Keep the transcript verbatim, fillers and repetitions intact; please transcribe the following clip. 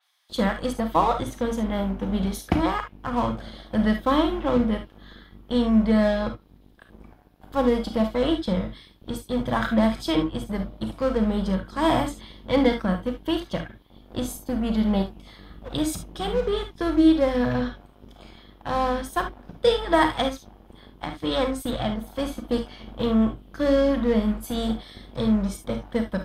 Here is the fold is considered to be the square root the fine rounded in the phonological feature. Its introduction is the equal the major class and the collective feature is to be the next is can be to be the uh, something that is efficiency and specific includency in this dictative